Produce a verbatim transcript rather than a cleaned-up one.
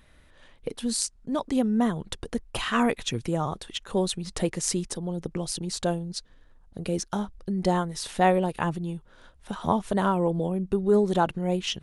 It was not the amount, but the character of the art which caused me to take a seat on one of the blossomy stones, and gaze up and down this fairy-like avenue for half an hour or more in bewildered admiration.